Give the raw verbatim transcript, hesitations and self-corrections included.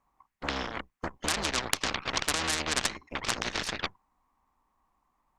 何が起きたのかわからないぐらいな感じですよ。